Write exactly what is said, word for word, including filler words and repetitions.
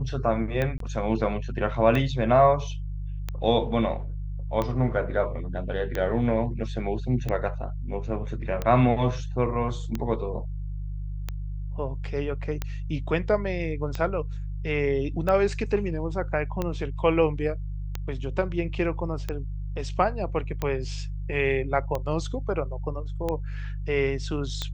mucho también, o sea, me gusta mucho tirar jabalís, venados, o bueno, osos nunca he tirado, pero me encantaría tirar uno. No sé, me gusta mucho la caza. Me gusta mucho tirar gamos, zorros, un poco todo. Ok, ok. Y cuéntame, Gonzalo, eh, una vez que terminemos acá de conocer Colombia, pues yo también quiero conocer España, porque pues eh, la conozco, pero no conozco eh, sus